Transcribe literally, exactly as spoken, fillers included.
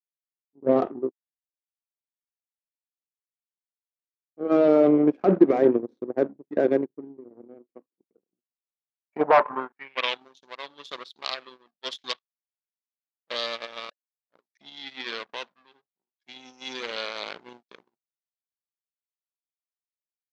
لأ، آآ مش حد بعينه، بس باحب في أغاني كل أغنية لشخص كده. في بابلو، في مروان موسى، مروان موسى باسمع له البوصلة. آآ في بابلو، في مين تاني؟